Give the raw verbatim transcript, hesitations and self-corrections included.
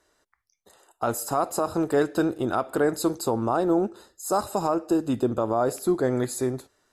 Als Tatsachen gelten in Abgrenzung zur Meinung Sachverhalte, die dem Beweis zugänglich sind.